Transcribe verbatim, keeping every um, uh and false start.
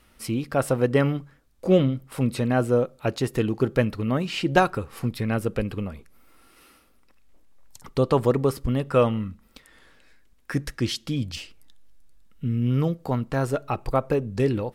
ca să vedem cum funcționează aceste lucruri pentru noi și dacă funcționează pentru noi. Tot o vorbă spune că cât câștigi nu contează aproape deloc